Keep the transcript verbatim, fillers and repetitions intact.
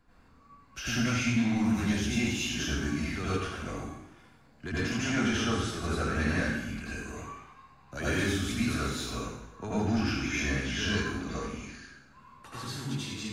Przynosili mu również dzieci, żeby ich dotknął. Lecz uczniowie szorstko zabraniali im tego. A Jezus, widząc to, oburzył się i rzekł do nich: pozwólcie